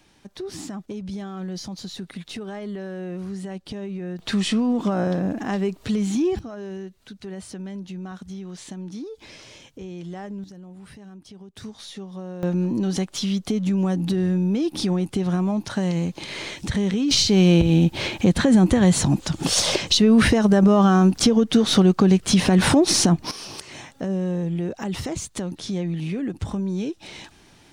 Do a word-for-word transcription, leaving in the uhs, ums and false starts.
À tous. Eh bien, le centre socioculturel euh, vous accueille euh, toujours euh, avec plaisir euh, toute la semaine du mardi au samedi. Et là, nous allons vous faire un petit retour sur euh, nos activités du mois de mai qui ont été vraiment très, très riches et, et très intéressantes. Je vais vous faire d'abord un petit retour sur le collectif Alphonse, euh, le Alfest qui a eu lieu le premier.